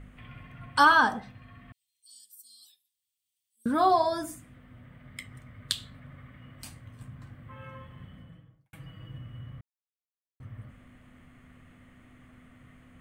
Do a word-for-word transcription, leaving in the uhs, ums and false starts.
R. Rose.